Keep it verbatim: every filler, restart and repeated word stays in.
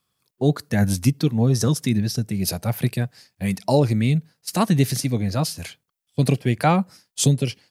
Ook tijdens dit toernooi, zelfs tegen de wedstrijd tegen Zuid-Afrika, en in het algemeen, staat die defensieve organisatie er. Stond er op W K, stond er